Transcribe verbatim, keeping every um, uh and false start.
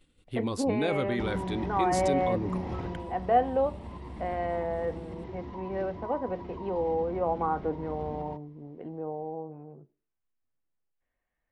He must never be left in no, instant è, unguarded. È bello eh, che tu mi chiedi questa cosa perché io, io ho amato il mio, il mio